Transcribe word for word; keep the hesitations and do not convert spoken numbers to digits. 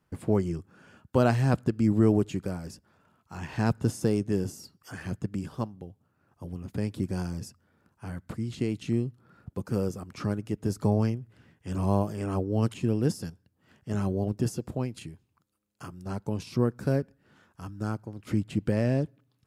for you. But I have to be real with you guys. I have to say this. I have to be humble. I want to thank you guys. I appreciate you because I'm trying to get this going and all, and I want you to listen, and I won't disappoint you. I'm not going to shortcut. I'm not going to treat you bad.